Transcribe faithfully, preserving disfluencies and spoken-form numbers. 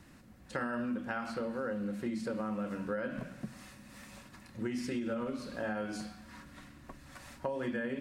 term, the Passover and the Feast of Unleavened Bread. We see those as holy days